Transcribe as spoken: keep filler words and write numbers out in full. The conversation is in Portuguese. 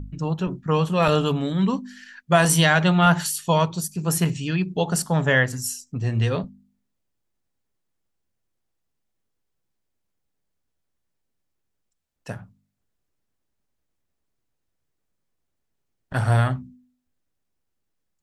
do outro, pro outro lado do mundo, baseado em umas fotos que você viu e poucas conversas, entendeu? Tá. Aham.